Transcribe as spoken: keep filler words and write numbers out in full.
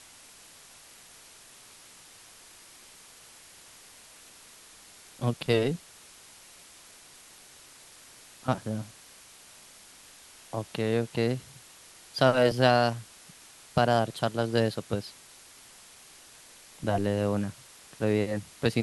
Ok. Ah, ya. Ok, ok. Sabes, ah, para dar charlas de eso, pues, dale de una. Re bien. Pues